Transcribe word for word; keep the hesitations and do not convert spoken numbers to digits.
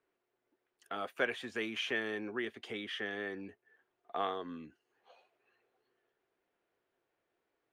uh, fetishization, reification, um,